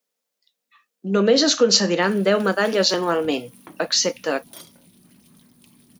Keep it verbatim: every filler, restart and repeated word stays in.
Només es concediran deu medalles anualment, excepte